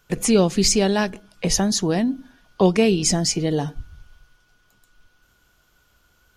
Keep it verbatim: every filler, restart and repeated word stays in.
Bertsio ofizialak esan zuen hogei izan zirela.